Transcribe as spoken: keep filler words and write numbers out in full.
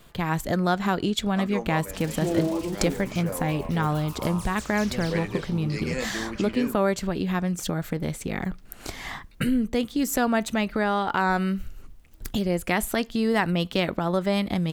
and love how each one of your guests gives us a different insight, knowledge, and background to our local community. Looking forward to what you have in store for this year. Thank you so much, Mike Rill. Um, it is guests like you that make it relevant and make